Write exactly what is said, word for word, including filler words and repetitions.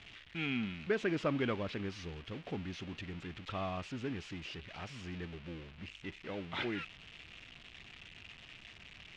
Hmm. Bese ke samukela kahle ngesizotha ukukhombisa ukuthi ke mfethu cha size ngesihle asizile ngobubi. Yawumfowethu.